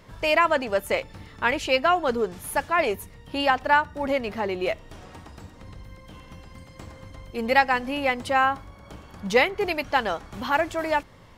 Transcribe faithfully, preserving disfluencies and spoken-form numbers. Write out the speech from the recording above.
तेरावा दिवस आहे आणि शेगावमधून सकाळीच ही यात्रा पुढे निघालेली आहे। इंदिरा गांधी यांच्या जयंती निमित्तानं भारत जोडो यात्रा